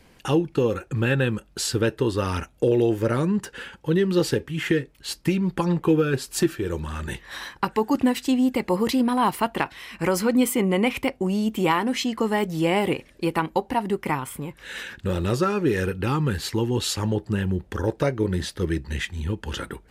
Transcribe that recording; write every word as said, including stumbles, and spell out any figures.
Autor jménem Svetozár Olovrant o něm zase píše steampunkové sci-fi romány. A pokud navštívíte Pohoří Malá Fatra, rozhodně si nenechte ujít Jánošíkové Diéry. Je tam opravdu krásně. No a na závěr dáme slovo samotnému protagonistovi dnešního pořadu.